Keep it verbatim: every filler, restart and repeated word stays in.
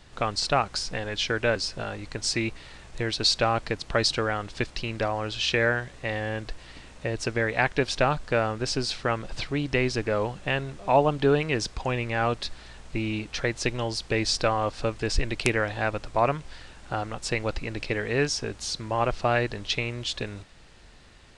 on stocks, and it sure does. Uh, you can see there's a stock, it's priced around fifteen dollars a share, and it's a very active stock. Uh, this is from three days ago, and all I'm doing is pointing out the trade signals based off of this indicator I have at the bottom. Uh, I'm not saying what the indicator is. It's modified and changed and